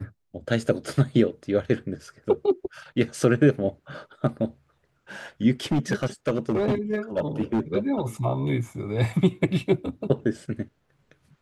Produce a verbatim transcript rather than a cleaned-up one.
もう大したことないよって言われるんですけど、いや、それでも、あの、雪道走ったことそないれでからっても、いうと、それでも寒いですよね、宮城は。そうですね。